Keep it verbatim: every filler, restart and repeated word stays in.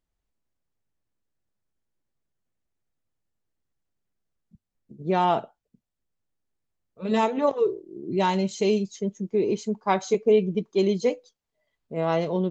Ya önemli o, yani şey için, çünkü eşim Karşıyaka'ya gidip gelecek. Yani onu